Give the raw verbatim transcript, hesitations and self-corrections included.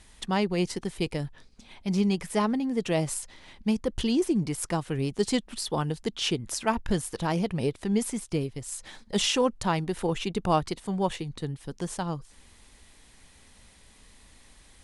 my way to the figure, and in examining the dress made the pleasing discovery that it was one of the chintz wrappers that I had made for Missus Davis a short time before she departed from Washington for the South.